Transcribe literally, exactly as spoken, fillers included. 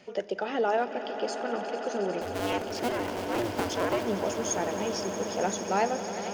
Muudeti kahe laevavraki keskkonnaohtlikkuse uuringud. Saare ning Osmussaare mähisel põhja lastud laevad